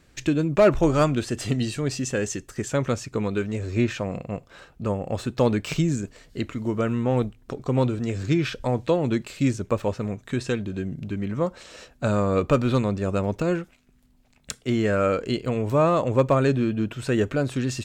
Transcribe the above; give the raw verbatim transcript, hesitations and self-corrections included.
Je te donne pas le programme de cette émission ici, c'est, c'est très simple, hein, c'est comment devenir riche en, en, dans, en ce temps de crise, et plus globalement, comment devenir riche en temps de crise, pas forcément que celle de deux mille vingt, euh, pas besoin d'en dire davantage. Et, euh, et on va on va parler de, de tout ça, il y a plein de sujets, c'est